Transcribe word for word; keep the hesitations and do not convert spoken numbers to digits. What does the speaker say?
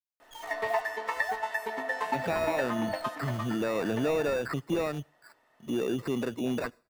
Deja los, los logros de gestión. Digo, hice un, un